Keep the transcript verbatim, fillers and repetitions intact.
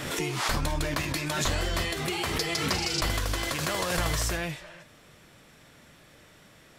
Come on baby, be my jalebi, baby. You know what I'ma say.